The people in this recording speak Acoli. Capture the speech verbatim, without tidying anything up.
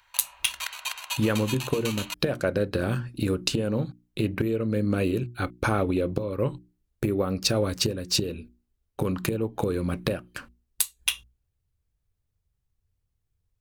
Yamo bino kodo matek adada i otyeno i diro me mail apar wi aboro pi wang cawa acel acel kun kelo koyo matek.